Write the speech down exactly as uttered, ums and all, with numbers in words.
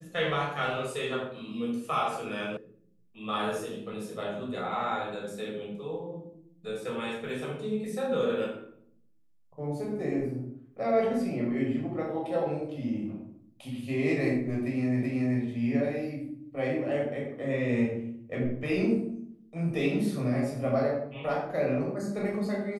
Ficar embarcado não seja muito fácil, né? Mas, assim, de conhecer vários lugares, deve ser muito. Deve ser uma experiência muito enriquecedora, né? Com certeza. Eu acho que assim, eu, eu digo para qualquer um que, que queira, ainda tem, ainda tem energia, e para ir é, é, é, é bem intenso, né? Você trabalha pra Uhum. caramba, mas você também consegue